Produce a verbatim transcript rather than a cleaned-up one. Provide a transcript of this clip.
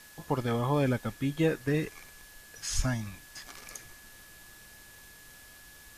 por debajo de la capilla de St.